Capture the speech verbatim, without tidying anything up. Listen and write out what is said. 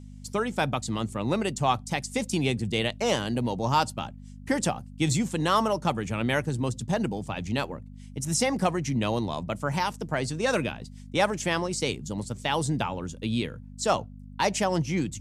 It's thirty-five bucks a month for unlimited talk, text, fifteen gigs of data, and a mobile hotspot. Pure Talk gives you phenomenal coverage on America's most dependable five G network. It's the same coverage you know and love, but for half the price of the other guys. The average family saves almost one thousand dollars a year. So, I challenge you to